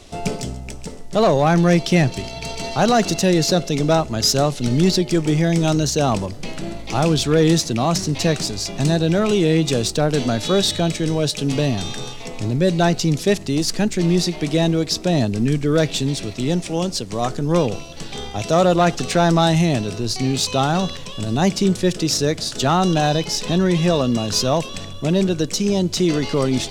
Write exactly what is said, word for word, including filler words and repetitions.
Hello, I'm Ray Campy. I'd like to tell you something about myself and the music you'll be hearing on this album. I was raised in Austin, Texas, and at an early age I started my first country and western band. In the mid nineteen fifties, country music began to expand in new directions with the influence of rock and roll. I thought I'd like to try my hand at this new style, and in nineteen fifty-six, John Maddox, Henry Hill, and myself went into the T N T recording studio